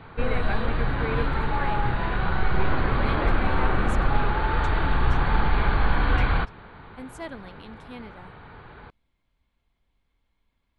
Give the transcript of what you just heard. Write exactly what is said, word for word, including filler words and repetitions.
And settling in Canada.